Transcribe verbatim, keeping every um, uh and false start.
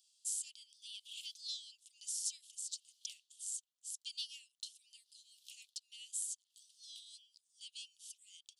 Suddenly it headlong from the surface to the depths, spinning out from their compact mass a long, living thread.